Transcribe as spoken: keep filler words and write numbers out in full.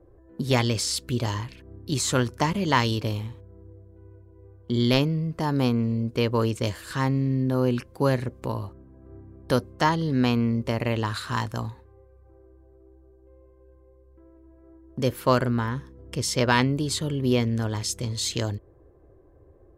y al expirar y soltar el aire, lentamente voy dejando el cuerpo totalmente relajado, de forma que se van disolviendo las tensiones.